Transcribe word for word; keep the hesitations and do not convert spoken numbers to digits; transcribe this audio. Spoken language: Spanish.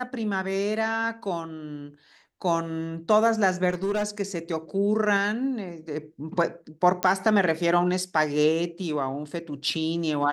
primavera con, con todas las verduras que se te ocurran. Eh, de- pu- por pasta me refiero a un espagueti o a un fettuccine o